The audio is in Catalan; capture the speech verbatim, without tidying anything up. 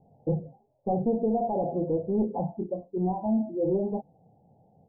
Tal fet era para protegir als qui qüestionaven i havien de